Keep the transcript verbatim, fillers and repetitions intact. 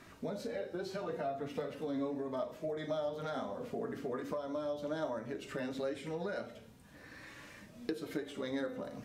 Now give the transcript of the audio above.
Once this helicopter starts going over about forty miles an hour, forty, forty-five miles an hour, and hits translational lift, it's a fixed wing airplane.